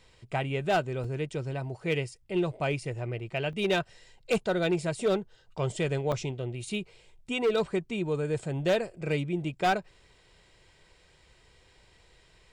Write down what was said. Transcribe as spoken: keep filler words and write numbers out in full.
precariedad de los derechos de las mujeres en los países de América Latina, esta organización, con sede en Washington, D C, tiene el objetivo de defender, reivindicar